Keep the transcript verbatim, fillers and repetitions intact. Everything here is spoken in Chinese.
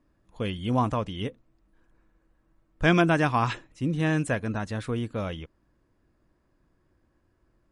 会一望到底。朋友们大家好啊，今天再跟大家说一个